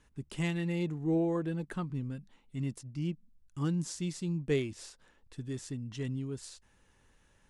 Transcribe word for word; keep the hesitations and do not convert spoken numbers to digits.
The cannonade roared an accompaniment in its deep, unceasing bass to this ingenuous